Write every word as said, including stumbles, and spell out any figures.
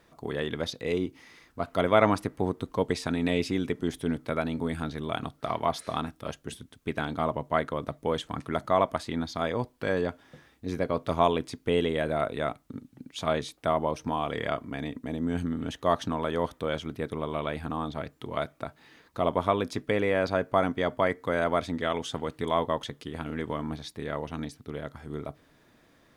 Ja Ilves ei, vaikka oli varmasti puhuttu kopissa, niin ei silti pystynyt tätä niin kuin ihan sillain ottaa vastaan, että olisi pystytty pitämään Kalpa paikoilta pois, vaan kyllä Kalpa siinä sai otteen ja, ja sitä kautta hallitsi peliä ja, ja sai sitten avausmaaliin ja meni, meni myöhemmin myös kaksi nolla johtoon ja se oli tietyllä lailla ihan ansaittua, että Kalpa hallitsi peliä ja sai parempia paikkoja ja varsinkin alussa voitti laukauksetkin ihan ylivoimaisesti ja osa niistä tuli aika hyviltä.